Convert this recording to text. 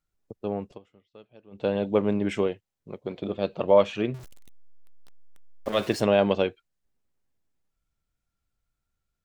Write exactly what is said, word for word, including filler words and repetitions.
تمنتاشر. طيب حلو، انت يعني اكبر مني بشويه. انا كنت دفعه اربعة وعشرين. عملت إيه في ثانويه عامه طيب؟